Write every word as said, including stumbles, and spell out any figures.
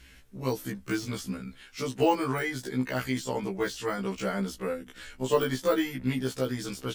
wealthy businessman. She was born and raised in Kagiso on the west rand of Johannesburg. Was already studied media studies and special